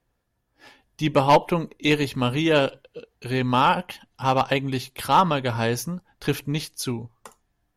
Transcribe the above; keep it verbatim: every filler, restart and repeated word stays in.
Die Behauptung, Erich Maria Remarque habe eigentlich Kramer geheißen, trifft nicht zu.